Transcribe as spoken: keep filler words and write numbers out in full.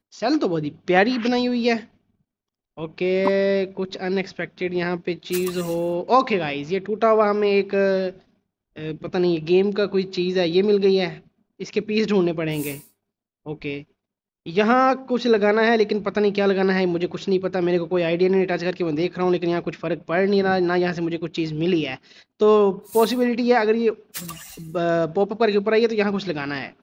Cell तो बहुत ही प्यारी बनाई हुई है। ओके कुछ अनएक्सपेक्टेड यहाँ पे चीज़ हो। ओके गाइस ये टूटा हुआ हमें एक पता नहीं गेम का कोई चीज़ है ये मिल गई है, इसके पीस ढूंढने पड़ेंगे। ओके यहाँ कुछ लगाना है लेकिन पता नहीं क्या लगाना है, मुझे कुछ नहीं पता, मेरे को कोई आइडिया नहीं। टच करके मैं देख रहा हूँ लेकिन यहाँ कुछ फ़र्क पड़ नहीं रहा, ना यहाँ से मुझे कुछ चीज़ मिली है। तो पॉसिबिलिटी है अगर ये पॉपअप करके ऊपर आई है तो यहाँ कुछ लगाना है।